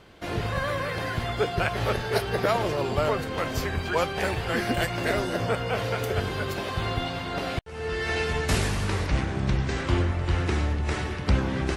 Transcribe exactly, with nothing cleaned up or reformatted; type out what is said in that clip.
That was hilarious. What the